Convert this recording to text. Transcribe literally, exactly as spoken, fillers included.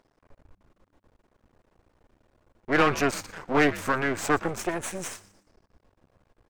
We don't just wait for new circumstances.